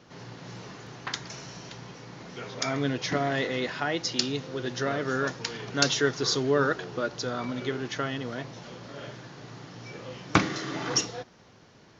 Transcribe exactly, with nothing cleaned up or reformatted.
I'm going to try a high tee with a driver. Not sure if this will work, but uh, I'm going to give it a try anyway.